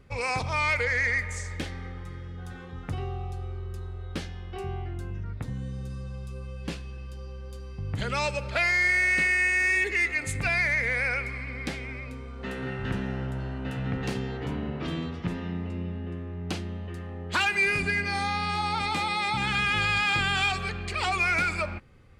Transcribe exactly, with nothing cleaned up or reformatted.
Heartaches. And all the pain he can stand. I'm using all the colors of